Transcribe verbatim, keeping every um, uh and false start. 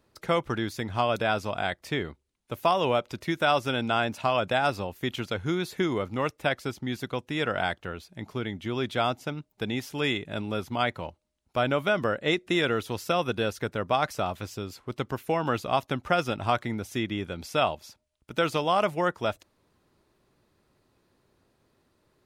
co-producing Holodazzle Act two. The follow-up to two thousand nine's Holodazzle features a who's who of North Texas musical theater actors, including Julie Johnson, Denise Lee, and Liz Michael. By November, eight theaters will sell the disc at their box offices, with the performers often present hawking the C D themselves. But there's a lot of work left